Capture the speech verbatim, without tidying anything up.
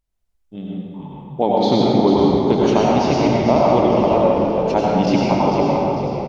음. 와, 무슨, 뭐, 그 간 이식인가? 그거를 받아야 돼. 간 이식 받아서.